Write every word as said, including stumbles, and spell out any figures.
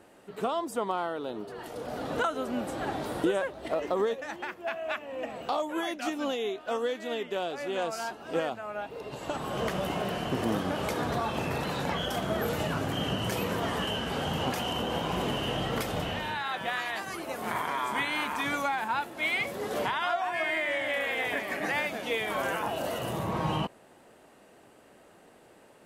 Comes from Ireland. No, it doesn't. Yeah, uh, ori originally, originally it does. Yes, yeah. Three, two, one, happy, happy. Thank you.